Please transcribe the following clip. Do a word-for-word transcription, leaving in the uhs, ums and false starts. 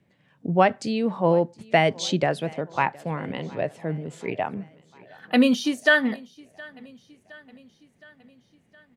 What do you hope that she does with her platform and with her new freedom? I mean, she's done